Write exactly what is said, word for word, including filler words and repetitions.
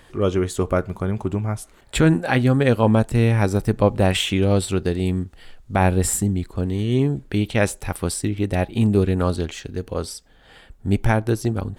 راجبش صحبت میکنیم کدوم هست؟ چون ایام اقامت حضرت باب در شیراز رو داریم بررسی میکنیم، به یکی از تفاسیری که در این دوره نازل شده باز میپردازیم و اون